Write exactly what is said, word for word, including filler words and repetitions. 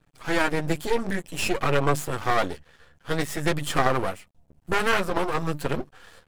hayalindeki en büyük işi araması hali. Hani size bir çağrı var. Ben her zaman anlatırım.